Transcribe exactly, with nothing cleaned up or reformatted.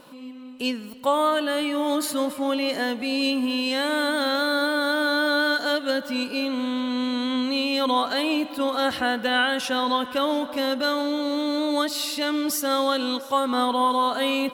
إذ قال يوسف لأبيه يا أبت إني رأيت أحد عشر كوكبا والشمس والقمر رأيت